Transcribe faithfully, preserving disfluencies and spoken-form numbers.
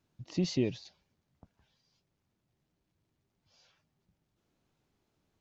D tissirt.